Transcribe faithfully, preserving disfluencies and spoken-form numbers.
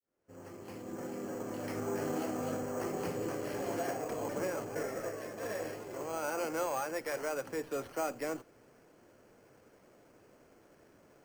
I don't know. I think I'd rather face those crowd guns.